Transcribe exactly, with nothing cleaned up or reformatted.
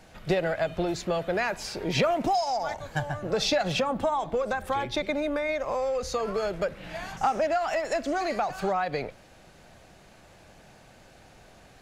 Dinner at Blue Smoke, and that's Jean-Paul, the chef, Jean-Paul. Boy, that fried chicken he made, oh, it's so good. But um, it, it's really about thriving.